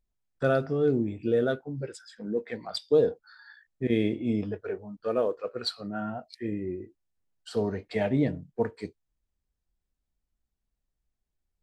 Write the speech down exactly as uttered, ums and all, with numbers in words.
trato de huirle la conversación lo que más puedo. Eh, y le pregunto a la otra persona eh, sobre qué harían, porque